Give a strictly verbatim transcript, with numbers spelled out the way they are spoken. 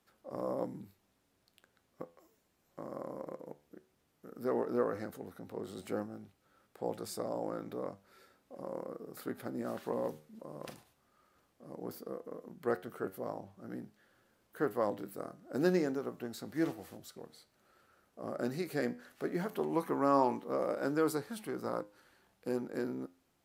Um, uh, there were there were a handful of composers, German, Paul Dessau, and uh, uh, Three Penny Opera uh, uh, with uh, Brecht and Kurt Weill. I mean, Kurt Weill did that, and then he ended up doing some beautiful film scores. Uh, and he came, but you have to look around, uh, and there's a history of that in in